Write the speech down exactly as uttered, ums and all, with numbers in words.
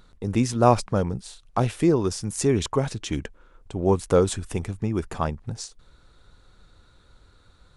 In these last moments I feel the sincerest gratitude towards those who think of me with kindness.